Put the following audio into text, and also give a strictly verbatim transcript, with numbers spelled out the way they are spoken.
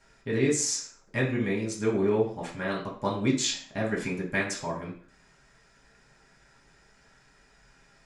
It is and remains the will of man upon which everything depends for him.